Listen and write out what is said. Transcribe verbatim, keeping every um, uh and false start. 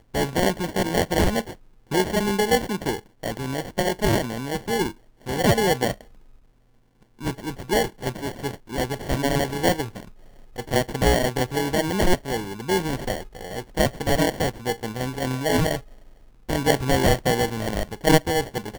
The advances in entertainment, listening to listen to, and to next time in your food. So that is that. It's, it's great. It's, it's just like it's something that is everything. It has to be, as I say, then the military, the business sector, it has to be all sorts of different things, and then, uh, and that's the last I wasn't in that. The tennis, but the